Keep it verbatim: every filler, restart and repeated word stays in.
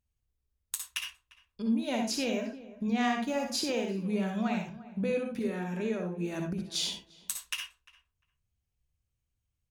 mia acel nyar ki acel i wi angwen bedo pyera aryo wiye abic.